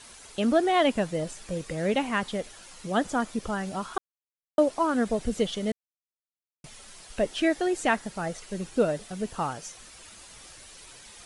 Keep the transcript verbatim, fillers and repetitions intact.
Emblematic of this, they buried a hatchet, once occupying a high, honorable position in but cheerfully sacrificed for the good of the cause.